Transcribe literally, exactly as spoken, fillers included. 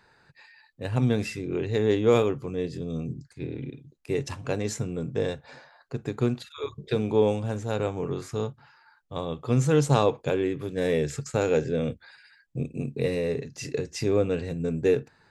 한 명씩을 해외 유학을 보내주는 그게 잠깐 있었는데 그때 건축 전공한 사람으로서 어, 건설 사업 관리 분야의 석사 과정에 지- 지원을 했는데